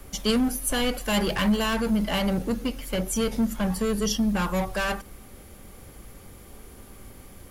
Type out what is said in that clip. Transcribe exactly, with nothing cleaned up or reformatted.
Entstehungszeit war die Anlage mit einem üppig verzierten französischen Barockgarten